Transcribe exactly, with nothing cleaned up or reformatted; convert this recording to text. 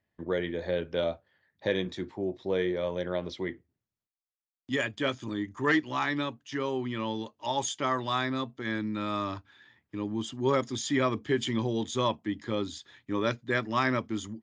ready to head uh, head into pool play uh, later on this week. Yeah, definitely. Great lineup, Joe. You know, all-star lineup, and uh, you know we'll we'll have to see how the pitching holds up because you know that that lineup is